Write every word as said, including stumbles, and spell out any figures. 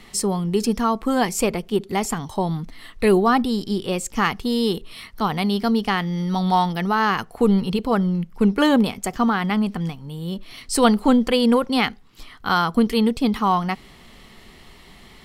กระทรวงดิจิทัลเพื่อเศรษฐกิจและสังคมหรือว่า ดี อี เอส ค่ะที่ก่อนหน้านี้ก็มีการมองๆกันว่าคุณอิทธิพลคุณปลื้มเนี่ยจะเข้ามานั่งในตำแหน่งนี้ส่วนคุณตรีนุชเนี่ยคุณตรีนุชเทียนทองนะ